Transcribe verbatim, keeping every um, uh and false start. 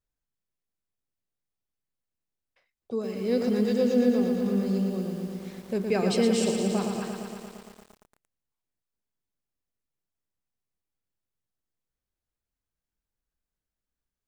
对，因为可能这就是那种他们英文的表现手法吧。